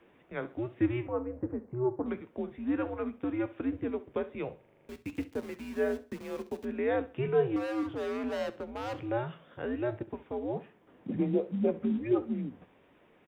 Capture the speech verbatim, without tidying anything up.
En algún civismo ambiente efectivo por lo que considera una victoria frente a la ocupación. Critique esta medida, señor José Leal. ¿Quién lo ha llevado a Israel a tomarla? Adelante, por favor. Sí, ya, ya primero,